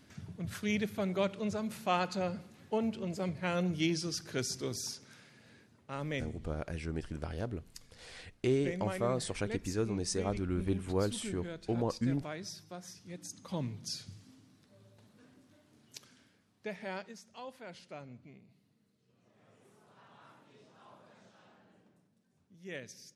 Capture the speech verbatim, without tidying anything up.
und Friede von Gott, unserem Vater und unserem Herrn Jesus Christus. Amen. Un groupe à géométrie de variables. Et enfin, sur chaque épisode, on essaiera de lever le voile sur au moins une. Der Herr ist auferstanden. Yes.